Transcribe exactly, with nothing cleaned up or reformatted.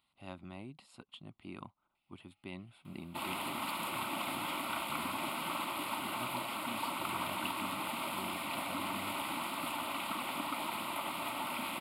To have made such an appeal would have been from the individuals to the